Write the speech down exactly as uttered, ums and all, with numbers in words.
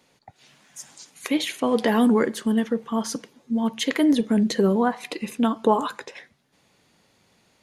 Fish fall downwards whenever possible, while chickens run to the left if not blocked.